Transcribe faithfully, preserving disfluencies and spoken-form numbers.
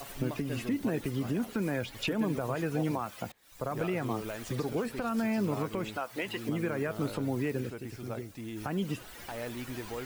Но это действительно это единственное, чем им давали заниматься. Проблема. С другой стороны, нужно точно отметить невероятную самоуверенность этих людей. Они действительно...